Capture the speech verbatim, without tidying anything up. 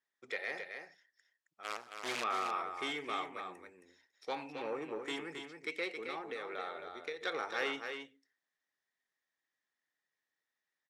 trẻ. À, nhưng mà khi mà mình, mình qua mỗi bộ phim ấy, thì cái kết của nó đều là cái kết rất là hay.